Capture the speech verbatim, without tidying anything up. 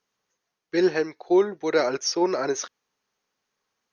Wilhelm Kohl wurde als Sohn eines